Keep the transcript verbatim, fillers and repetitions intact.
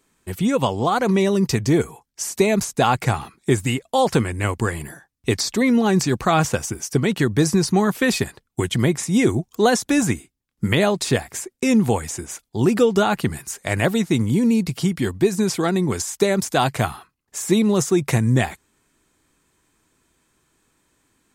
If you have a lot of mailing to do, Stamps dot com is the ultimate no-brainer. It streamlines your processes to make your business more efficient, which makes you less busy. Mail checks, invoices, legal documents, and everything you need to keep your business running with Stamps dot com. Seamlessly connect.